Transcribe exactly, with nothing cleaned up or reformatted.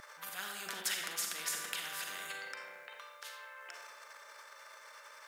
Valuable table space at the cafe.